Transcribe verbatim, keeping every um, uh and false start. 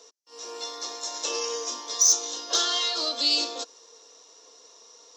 I will be